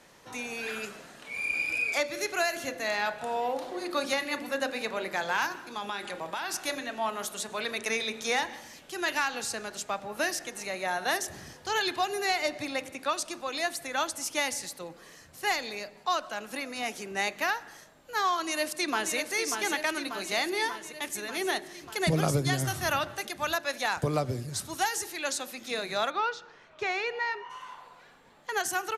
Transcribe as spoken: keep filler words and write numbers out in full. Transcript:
Επειδή προέρχεται από οικογένεια που δεν τα πήγε πολύ καλά, η μαμά και ο μπαμπάς, και έμεινε μόνος του σε πολύ μικρή ηλικία και μεγάλωσε με τους παππούδες και τις γιαγιάδες, τώρα λοιπόν είναι επιλεκτικός και πολύ αυστηρός στις σχέσεις του. Θέλει όταν βρει μια γυναίκα να ονειρευτεί μαζί της και να κάνουν οικογένεια, έτσι δεν είναι, και να υπάρχει μια σταθερότητα και πολλά παιδιά. Πολλά παιδιά. Σπουδάζει φιλοσοφική ο Γιώργος και είναι ένας άνθρωπος